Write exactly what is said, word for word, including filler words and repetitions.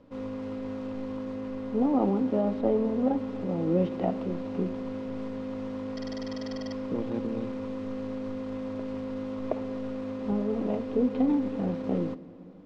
No, I went down saving his life. I rushed out to the street. What happened then? I went back three times. I saved.